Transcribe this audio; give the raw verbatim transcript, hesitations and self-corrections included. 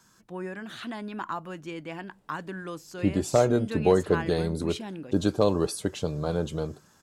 보혈은 하나님 아버지에 대한 아들로서의 He decided to boycott games with digital restriction management